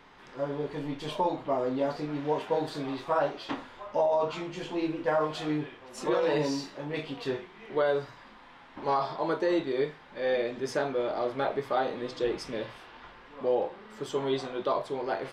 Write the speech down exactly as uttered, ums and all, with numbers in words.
because uh, we just spoke about it, and I think you've watched both of his fights, or do you just leave it down to, to be honest, and, and Ricky to? Well, my, on my debut uh, in December, I was meant to be fighting this Jake Smith, but for some reason the doctor won't let,